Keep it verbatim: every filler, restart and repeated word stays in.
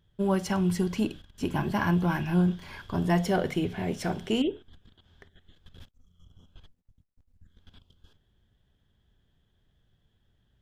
Mua trong siêu thị chị cảm giác an toàn hơn, còn ra chợ thì phải chọn kỹ.